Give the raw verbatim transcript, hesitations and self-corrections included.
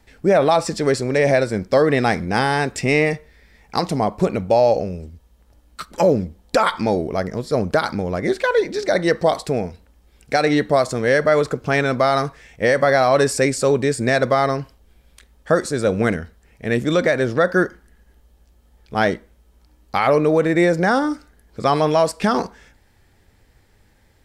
We had a lot of situations when they had us in third and like nine, ten. I'm talking about putting the ball on, on dot mode. Like, it's on dot mode. Like, it's gotta, just got to give props to him. Got to give props to him. Everybody was complaining about him. Everybody got all this say so, this and that about him. Hurts is a winner. And if you look at this record, like, I don't know what it is now because I done lost count.